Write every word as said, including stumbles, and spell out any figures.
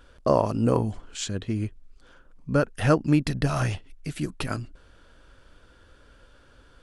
"Ah, no," said he, "but help me to die, if you can."